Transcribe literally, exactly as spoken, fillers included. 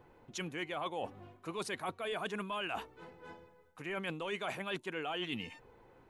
쯤 되게 하고 그것에 가까이 하지는 말라. 그리하면 너희가 행할 길을 알리니